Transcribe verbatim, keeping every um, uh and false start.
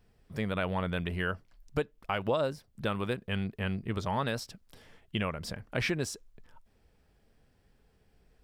thing that I wanted them to hear. But I was done with it, and, and it was honest. You know what I'm saying? I shouldn't have...